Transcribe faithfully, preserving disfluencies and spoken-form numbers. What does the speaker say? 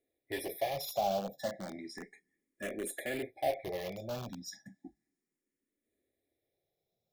is a fast style of techno music that was kind of popular in the nineties.